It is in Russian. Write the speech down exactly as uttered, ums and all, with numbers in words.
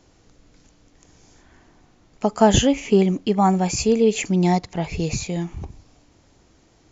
покажи фильм иван васильевич меняет профессию